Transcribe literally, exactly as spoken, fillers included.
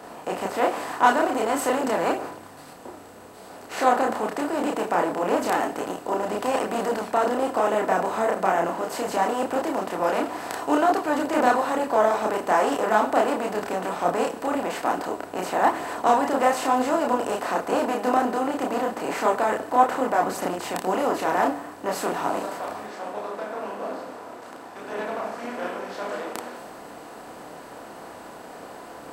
এক্ষেত্রে আগামী দিনে সিলিন্ডারে সরকার ভর্তুকি দিতে পারে বলে জানান তিনি। অন্যদিকে বিদ্যুৎ উৎপাদনে কয়লার ব্যবহার বাড়ানো হচ্ছে জানিয়ে প্রতিমন্ত্রী বলেন, উন্নত প্রযুক্তির ব্যবহারে করা হবে, তাই রামপালে বিদ্যুৎ কেন্দ্র হবে পরিবেশ বান্ধব। এছাড়া অবৈধ গ্যাস সংযোগ এবং এ খাতে বিদ্যমান দুর্নীতির বিরুদ্ধে সরকার কঠোর ব্যবস্থা নিচ্ছে বলেও জানান নসরুল হামিদ।